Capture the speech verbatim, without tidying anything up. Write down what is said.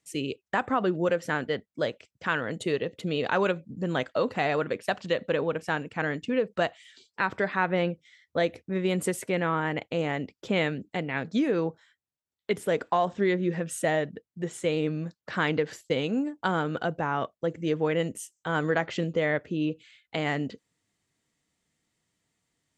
that probably would have sounded like counterintuitive to me. I would have been like, okay, I would have accepted it, but it would have sounded counterintuitive. But after having like Vivian Siskin on and Kim and now you, it's like all three of you have said the same kind of thing um, about like the avoidance um, reduction therapy and